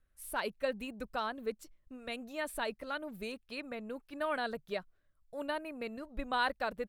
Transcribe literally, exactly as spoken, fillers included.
Cycle ਦੀ ਦੁਕਾਨ ਵਿੱਚ ਮਹਿੰਗੀਆਂ ਸਾਈਕਲਾਂ ਨੂੰ ਵੇਖ ਕੇ ਮੈਨੂੰ ਘਿਣਾਉਣਾ ਲੱਗਿਆ। ਉਨ੍ਹਾਂ ਨੇ ਮੈਨੂੰ ਬਿਮਾਰ ਕਰ ਦਿੱਤਾ।